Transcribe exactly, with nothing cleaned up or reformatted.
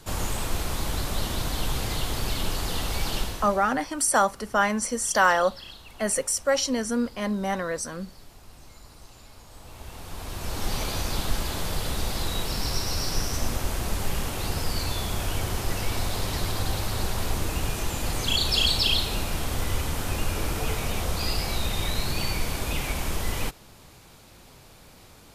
Arana himself defines his style as expressionism and mannerism.